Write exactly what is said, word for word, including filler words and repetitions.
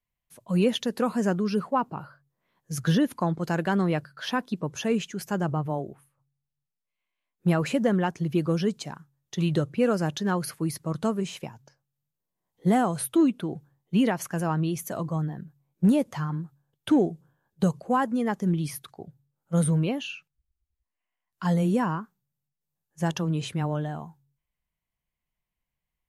w o jeszcze trochę za dużych łapach, z grzywką potarganą jak krzaki po przejściu stada bawołów. Miał siedem lat lwiego życia, czyli dopiero zaczynał swój sportowy świat. Leo, stój tu! Lira wskazała miejsce ogonem. Nie tam, tu, dokładnie na tym listku. Rozumiesz? Ale ja... zaczął nieśmiało Leo.